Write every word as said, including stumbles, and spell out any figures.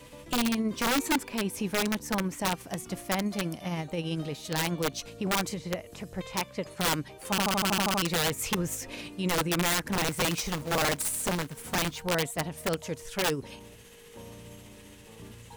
In Johnson's case, he very much saw himself as defending uh, the English language. He wanted to, to protect it from foreign leaders. He was, you know, the Americanization of words, some of the French words that had filtered through.